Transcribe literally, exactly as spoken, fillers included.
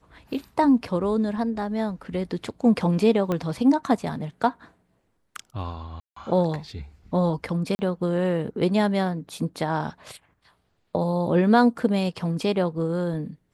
일단 결혼을 한다면 그래도 조금 경제력을 더 생각하지 않을까? 아, 어, 그지. 어, 경제력을, 왜냐하면 진짜, 어, 얼만큼의 경제력은